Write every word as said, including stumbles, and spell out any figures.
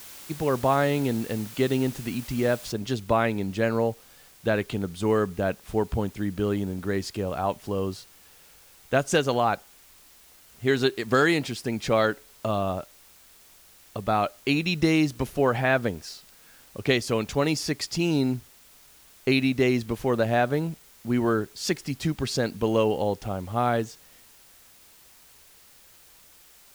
people are buying and, and getting into the E T Fs and just buying in general, that it can absorb that four point three billion dollars in Grayscale outflows. That says a lot. Here's a, a very interesting chart uh, about eighty days before halvings. Okay, so in twenty sixteen, eighty days before the halving, we were sixty-two percent below all-time highs.